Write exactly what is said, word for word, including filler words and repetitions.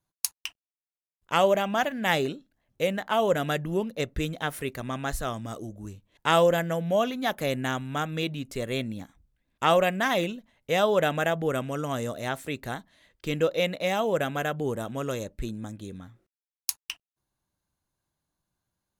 Aora mar Nile en aora maduong' e piny Afrika ma masawa ma ugwe. Aorano mol nyaka e nam ma Mediterania. Aora Nile e aora marabora moloyo e Afrika kendo en e aora marabora moloyo e piny mangima.